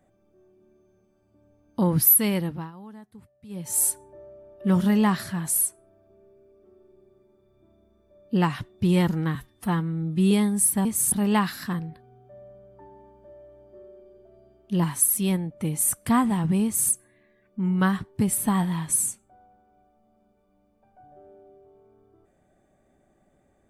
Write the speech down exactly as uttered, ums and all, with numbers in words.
Observa ahora tus pies, los relajas. Las piernas también se relajan. Las sientes cada vez más pesadas.